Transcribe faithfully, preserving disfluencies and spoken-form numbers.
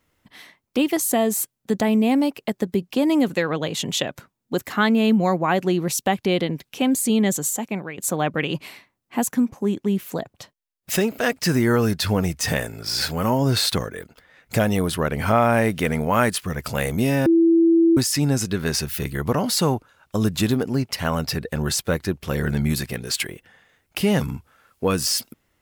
Davis says the dynamic at the beginning of their relationship, with Kanye more widely respected and Kim seen as a second-rate celebrity, has completely flipped. Think back to the early twenty tens, when all this started. Kanye was riding high, getting widespread acclaim. Yeah, he was seen as a divisive figure, but also a legitimately talented and respected player in the music industry. Kim was